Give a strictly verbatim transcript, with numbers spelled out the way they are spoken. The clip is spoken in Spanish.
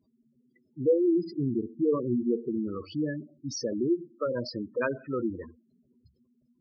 Lewis invirtió en biotecnología y salud para Central Florida.